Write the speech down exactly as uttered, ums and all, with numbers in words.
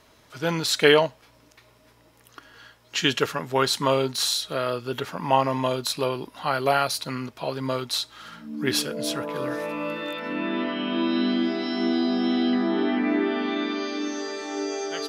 Within the scale, choose different voice modes, uh, the different mono modes, low, high, last, and the poly modes, reset and circular. Next